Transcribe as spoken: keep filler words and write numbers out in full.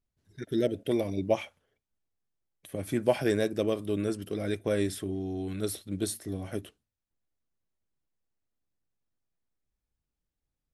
كلها بتطل على البحر. ففي البحر هناك ده برضه الناس بتقول عليه كويس، والناس بتنبسط لراحته.